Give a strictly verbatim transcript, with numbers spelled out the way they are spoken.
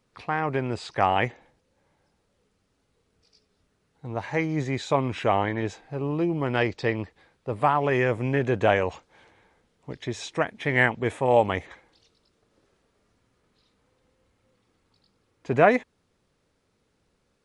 cloud in the sky, and the hazy sunshine is illuminating the valley of Nidderdale, which is stretching out before me. Today